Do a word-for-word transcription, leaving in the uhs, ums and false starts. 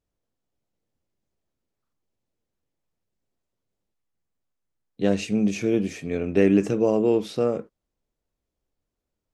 Ya şimdi şöyle düşünüyorum. Devlete bağlı olsa